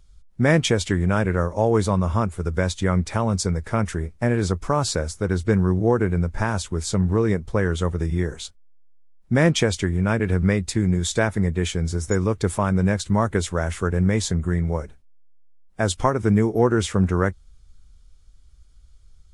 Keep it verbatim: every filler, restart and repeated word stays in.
Manchester United are always on the hunt for the best young talents in the country, and it is a process that has been rewarded in the past with some brilliant players over the years. Manchester United have made two new staffing additions as they look to find the next Marcus Rashford and Mason Greenwood. As part of the new orders from direct